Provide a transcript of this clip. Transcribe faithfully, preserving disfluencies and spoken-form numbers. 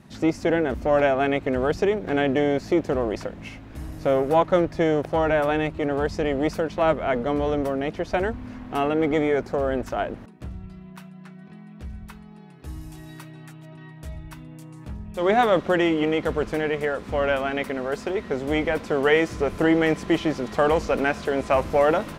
Sea student at Florida Atlantic University, and I do sea turtle research. So welcome to Florida Atlantic University Research Lab at Gumbo Limbo Nature Center. Uh, let me give you a tour inside. So we have a pretty unique opportunity here at Florida Atlantic University because we get to raise the three main species of turtles that nest here in South Florida.